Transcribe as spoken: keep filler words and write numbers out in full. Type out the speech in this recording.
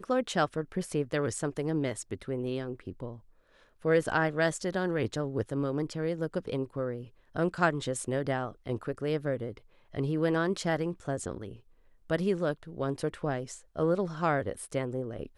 Lord Chelford perceived there was something amiss between the young people, for his eye rested on Rachel with a momentary look of inquiry, unconscious, no doubt, and quickly averted, and he went on chatting pleasantly. But he looked, once or twice, a little hard at Stanley Lake.